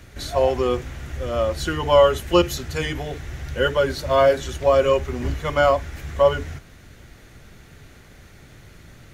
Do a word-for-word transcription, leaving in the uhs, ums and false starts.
all the uh, cereal bars, flips the table, everybody's eyes just wide open, and we come out probably